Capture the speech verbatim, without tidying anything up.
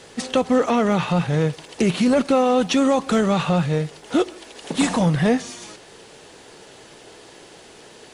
Stopper आ रहा है, एक ही लड़का जो रॉक कर रहा है। ये कौन है?